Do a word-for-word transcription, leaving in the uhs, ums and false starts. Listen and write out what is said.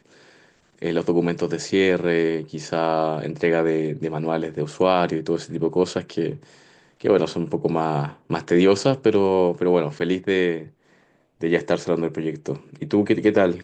eh, los documentos de cierre, quizá entrega de, de manuales de usuario y todo ese tipo de cosas que, que bueno, son un poco más, más tediosas, pero, pero bueno, feliz de, de ya estar cerrando el proyecto. ¿Y tú qué, qué tal?